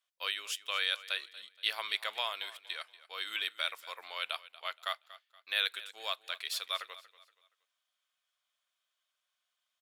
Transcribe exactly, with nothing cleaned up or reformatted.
on just toi, että ihan mikä vaan yhtiö voi yliperformoida vaikka neljäkymmentä vuottakin. Se tarkoittaa